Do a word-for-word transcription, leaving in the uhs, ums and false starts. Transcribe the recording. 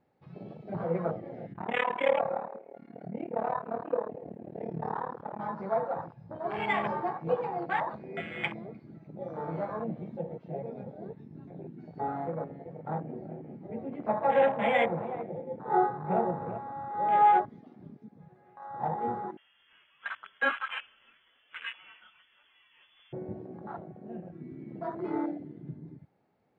मी घरात नसलो सन्मान ठेवायचा. मी तुझी थप्पा करत नाही आहे.